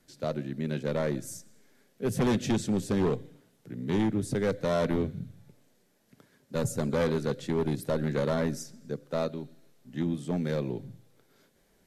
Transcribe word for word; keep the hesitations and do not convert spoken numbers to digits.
Estado de Minas Gerais. Excelentíssimo senhor, primeiro secretário da Assembleia Legislativa do Estado de Minas Gerais, deputado Dilson Melo.